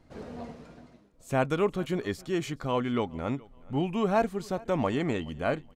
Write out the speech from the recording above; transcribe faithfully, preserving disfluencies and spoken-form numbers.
Serdar Ortaç'ın eski eşi Kylie Loughnane, bulduğu her fırsatta Miami'ye gider,